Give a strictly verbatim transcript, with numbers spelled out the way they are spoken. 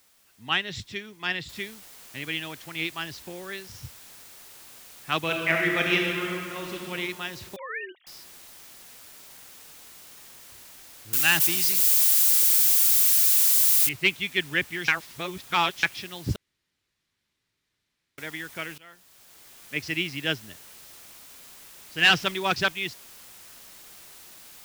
Minus two, minus two. Anybody know what twenty-eight minus four is? How about everybody in the room knows what twenty-eight minus four is? Is the math easy? Do you think you could rip your cross-sectional size? Whatever your cutters are? Makes it easy, doesn't it? So now somebody walks up to you